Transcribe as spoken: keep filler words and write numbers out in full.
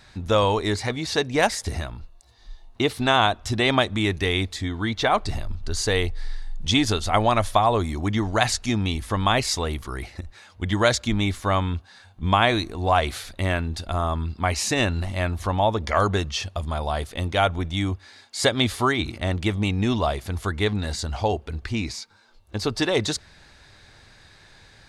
though, is have you said yes to him? If not, today might be a day to reach out to him, to say, Jesus, I want to follow you. Would you rescue me from my slavery? Would you rescue me from my life and um, my sin and from all the garbage of my life? And God, would you set me free and give me new life and forgiveness and hope and peace? And so today, just